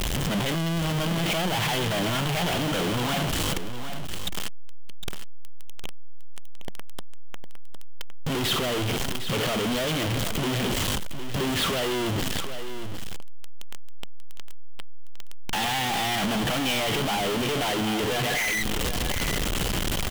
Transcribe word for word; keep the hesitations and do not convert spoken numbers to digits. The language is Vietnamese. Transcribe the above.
mình thấy nó, nó, nó khá là hay và nó khá là ấn tượng luôn á. D-Sway, tôi cho để nhớ nha. D-Sway. À à mình có nghe cái bài cái bài gì vậy?